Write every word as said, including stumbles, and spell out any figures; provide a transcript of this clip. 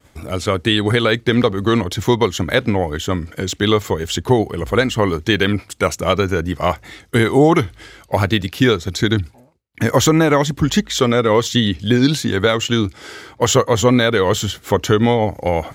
Altså, det er jo heller ikke dem, der begynder til fodbold som atten-årige, som uh, spiller for F C K eller for landsholdet. Det er dem, der startede, da de var uh, otte og har dedikeret sig til det. Og sådan er det også i politik, sådan er det også i ledelse i erhvervslivet, og, så, og sådan er det også for tømrere og